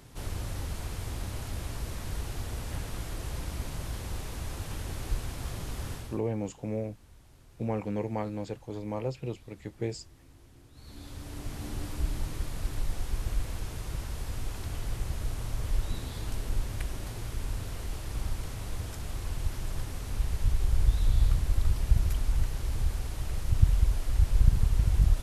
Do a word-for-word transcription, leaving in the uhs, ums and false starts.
Lo vemos como, como algo normal no hacer cosas malas, pero es porque pues